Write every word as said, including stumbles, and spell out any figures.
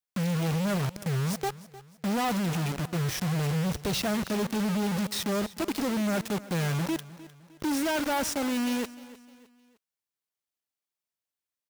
yerine baktığımızda Allah bildiği konuşurlar. Muhteşem kaliteli bir diksiyon. Tabii ki de bunlar çok değerlidir. Bizler daha samimi